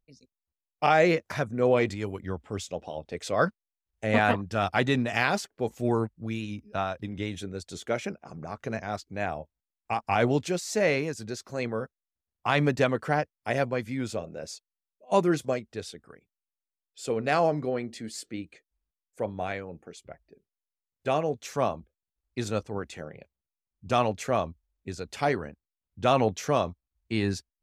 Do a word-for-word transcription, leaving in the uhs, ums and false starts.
I have no idea what your personal politics are. And uh, I didn't ask before we uh, engaged in this discussion. I'm not going to ask now. I, I will just say as a disclaimer, I'm a Democrat. I have my views on this. Others might disagree. So now I'm going to speak from my own perspective. Donald Trump is an authoritarian. Donald Trump is a tyrant. Donald Trump is